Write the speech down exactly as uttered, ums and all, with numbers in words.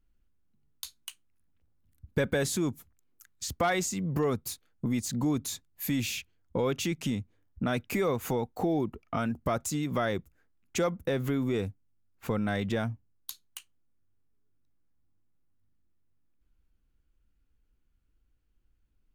Pepper soup, spicy broth with goat, fish or chicken na cure for cold and party vibe. Chop everywhere for Naija.